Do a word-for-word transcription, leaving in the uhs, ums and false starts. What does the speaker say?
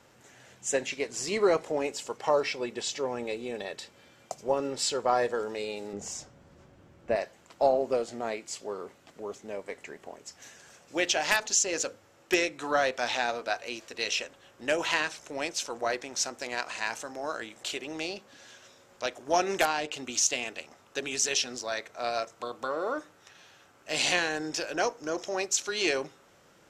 Since you get zero points for partially destroying a unit, one survivor means that all those knights were worth no victory points. Which I have to say is a big gripe I have about eighth edition. No half points for wiping something out half or more. Are you kidding me? Like, one guy can be standing. The musician's like, uh, brr, brr. And, uh, nope, no points for you.